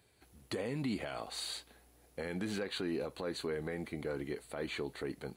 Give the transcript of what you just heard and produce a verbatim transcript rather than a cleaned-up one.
Dandy House. And this is actually a place where men can go to get facial treatment.